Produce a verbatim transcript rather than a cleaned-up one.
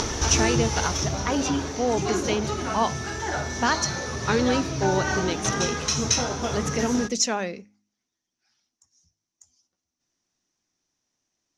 Traded for up to eighty-four percent off, but only for the next week. Let's get on with the show.